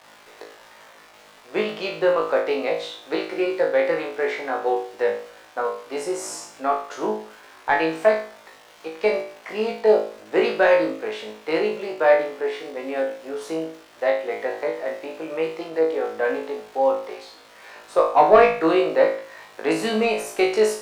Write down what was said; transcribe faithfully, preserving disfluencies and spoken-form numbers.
will give them a cutting edge, will create a better impression about them. Now this is not true, and in fact it can create a very bad impression, terribly bad impression when you are using that letterhead, and people may think that you have done it in poor taste. So avoid doing that. Resume sketches